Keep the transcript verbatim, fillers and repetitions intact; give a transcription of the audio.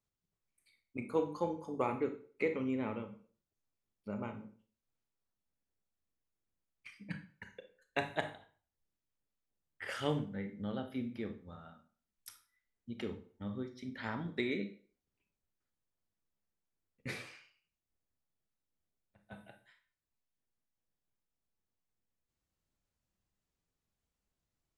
Mình không không không đoán được kết nó như nào đâu. Dã man. Không, đấy, nó là phim, kiểu, mà như kiểu, nó hơi trinh thám một tí ấy.